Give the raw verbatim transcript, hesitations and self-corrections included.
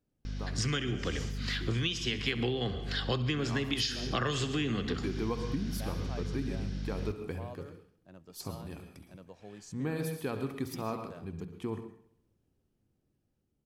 З Маріуполю, в місті, яке було одним із найбільш розвинутих.